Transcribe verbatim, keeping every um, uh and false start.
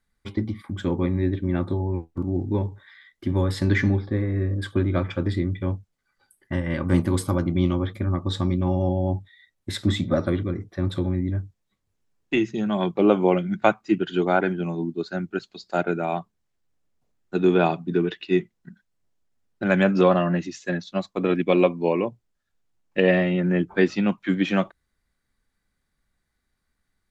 è diffuso poi in determinato luogo, tipo essendoci molte scuole di calcio ad esempio, eh, ovviamente costava di meno perché era una cosa meno esclusiva, tra virgolette, non so come dire. Sì, sì, no, pallavolo. Infatti per giocare mi sono dovuto sempre spostare da, da dove abito perché nella mia zona non esiste nessuna squadra di pallavolo e nel paesino più vicino a